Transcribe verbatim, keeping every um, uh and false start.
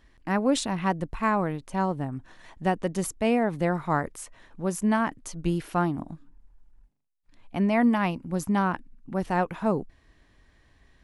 I wish I had the power to tell them that the despair of their hearts was not to be final, and their night was not without hope.